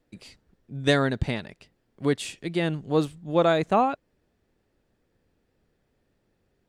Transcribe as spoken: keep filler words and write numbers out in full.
they're in a panic, which, again, was what I thought.